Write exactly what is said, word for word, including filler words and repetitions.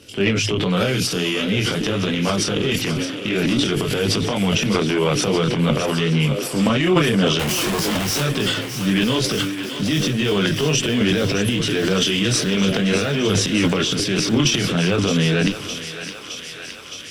что им что-то нравится, и они хотят заниматься этим. И родители пытаются помочь им развиваться в этом направлении. В мое время же, в восьмидесятых, девяностых, дети делали то, что им велят родители, даже если им это не нравилось, и в большинстве случаев навязанные родители.